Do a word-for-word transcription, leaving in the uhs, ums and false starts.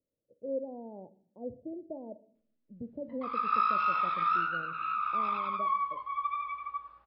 It, uh, I think that because we had such a successful second season, and